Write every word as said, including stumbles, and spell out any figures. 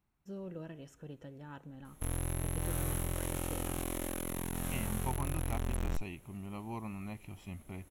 L'ora riesco a ritagliarmela, perché tu come stasera? E un po' quando capita, sai, col mio lavoro non è che ho sempre